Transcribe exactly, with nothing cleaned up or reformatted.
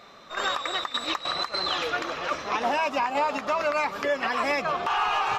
على الهادي على الهادي الدوري رايح فين على الهادي.